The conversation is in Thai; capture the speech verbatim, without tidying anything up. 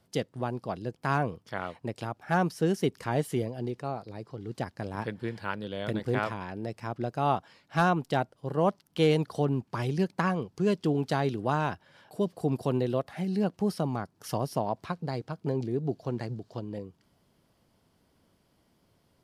เจ็ดวันก่อนเลือกตั้งนะครับห้ามซื้อสิทธิ์ขายเสียงอันนี้ก็หลายคนรู้จักกันละเป็นพื้นฐานอยู่แล้วเป็นพื้นฐานนะครับแล้วก็ห้ามจัดรถเกณฑ์คนไปเลือกตั้งเพื่อจูงใจหรือว่าควบคุมคนในรถให้เลือกผู้สมัครสสพรรคใดพรรคหนึ่งหรือบุคคลใดบุคคลหนึ่ง